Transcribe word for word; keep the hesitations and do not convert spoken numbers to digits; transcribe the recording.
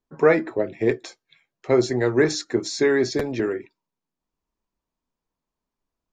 brake when hit, posing a risk of serious injury.